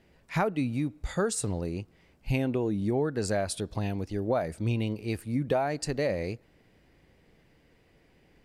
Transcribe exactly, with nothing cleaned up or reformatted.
How do you personally handle your disaster plan with your wife? Meaning, if you die today,